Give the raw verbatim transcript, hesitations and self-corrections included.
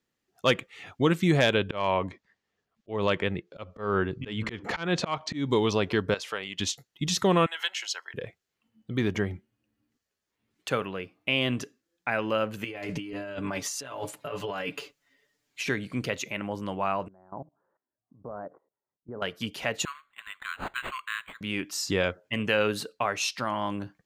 Like, what if you had a dog or like an, a bird that you could kind of talk to, but was like your best friend? You just you just going on adventures every day. It'd be the dream. Totally. And I loved the idea myself of like, sure, you can catch animals in the wild now, but you like you catch them and they've got special attributes. Yeah. And those are strong